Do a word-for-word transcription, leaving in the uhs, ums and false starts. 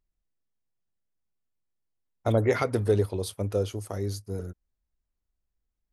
انا جاي حد في بالي خلاص، فانت شوف عايز.